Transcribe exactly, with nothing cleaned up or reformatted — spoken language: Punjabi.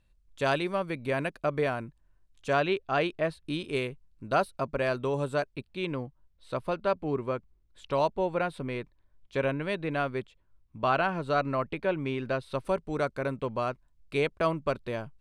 ਚਾਲ੍ਹੀਵਾਂ ਵਿਗਿਆਨਕ ਅਭਿਆਨ ਚਾਲ੍ਹੀ ਆਈ ਐੱਸ ਈ ਏ ਦਸ ਅਪ੍ਰੈਲ ਦੋ ਹਜ਼ਾਰ ਇੱਕੀ ਨੂੰ ਸਫਲਤਾਪੂਰਵਕ ਸਟਾਪਓਵਰਾਂ ਸਮੇਤ ਚਰੱਨਵੇਂ ਦਿਨਾਂ ਵਿੱਚ ਬਾਰਾਂ ਹਜ਼ਾਰ ਨੌਟਿਕਲ ਮੀਲ ਦਾ ਸਫ਼ਰ ਪੂਰਾ ਕਰਨ ਤੋਂ ਬਾਅਦ ਕੇਪ ਟਾਊਨ ਪਰਤਿਆ।